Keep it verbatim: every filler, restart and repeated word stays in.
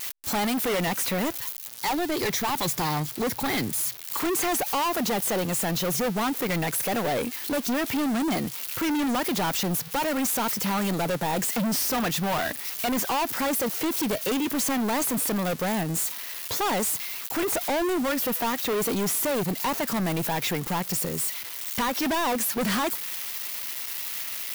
Planning for your next trip? Elevate your travel style with Quince. Quince has all the jet-setting essentials you'll want for your next getaway, like European linen, premium luggage options, buttery soft Italian leather bags, and so much more. And is all priced at fifty to eighty percent less than similar brands. Plus, Quince only works with factories that use safe and ethical manufacturing practices. Pack your bags with high...